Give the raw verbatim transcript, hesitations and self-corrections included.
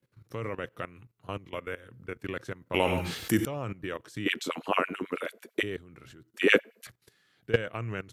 förra veckan handlade det till exempel om titandioxid som har numret E ett sju ett. Det används